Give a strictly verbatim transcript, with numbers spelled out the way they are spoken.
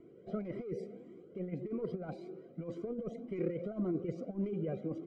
O N Ges que les demos las, los fondos que reclaman, que son ellas los